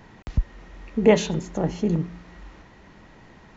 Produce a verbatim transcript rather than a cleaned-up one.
бешенство фильм